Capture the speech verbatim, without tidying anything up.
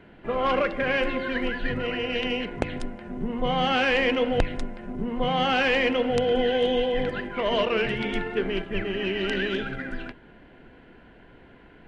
Nor kennt mich nicht, meine Mutter, meine Mutter liebt mich nicht.